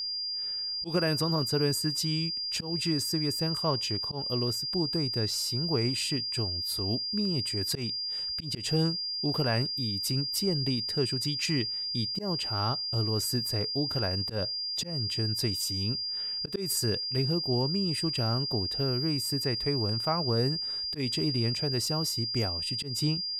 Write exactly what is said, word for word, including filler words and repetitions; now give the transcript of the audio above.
乌克兰总统泽伦斯基周日四月三号指控俄罗斯部队的行为是种族灭绝罪，并且称乌克兰已经建立特殊机制，以调查俄罗斯在乌克兰的战争罪行。而对此，联合国秘书长古特瑞斯在推文发文，对这一连串的消息表示震惊，